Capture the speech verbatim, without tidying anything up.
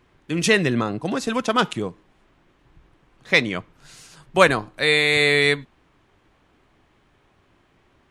De un gentleman, como es el Bocha Maschio. Genio. Bueno, eh...